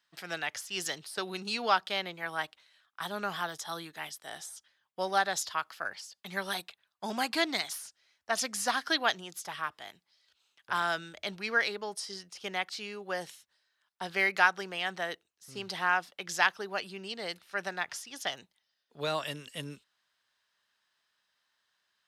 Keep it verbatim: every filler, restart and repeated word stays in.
for the next season. So when you walk in and you're like, I don't know how to tell you guys this. Well, let us talk first. And you're like, oh my goodness, that's exactly what needs to happen. Um, and we were able to, to connect you with a very godly man that seemed mm. to have exactly what you needed for the next season. Well, and, and